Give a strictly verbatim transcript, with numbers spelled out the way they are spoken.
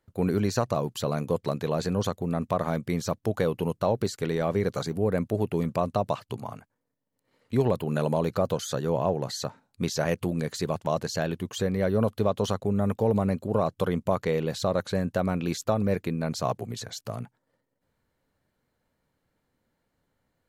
kun yli sata Uppsalan gotlantilaisen osakunnan parhaimpiinsa pukeutunutta opiskelijaa virtasi vuoden puhutuimpaan tapahtumaan. Juhlatunnelma oli katossa jo aulassa, missä he tungeksivat vaatesäilytykseen ja jonottivat osakunnan kolmannen kuraattorin pakeille saadakseen tämän listaan merkinnän saapumisestaan.